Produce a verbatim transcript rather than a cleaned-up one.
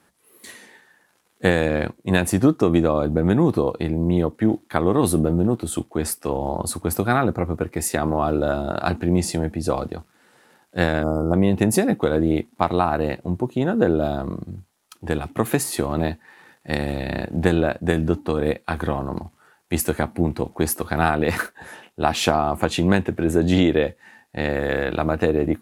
Eh, innanzitutto vi do il benvenuto, il mio più caloroso benvenuto su questo, su questo canale, proprio perché siamo al, al primissimo episodio. Eh, la mia intenzione è quella di parlare un pochino del, della professione eh, del, del dottore agronomo, visto che appunto questo canale lascia facilmente presagire eh, la materia di,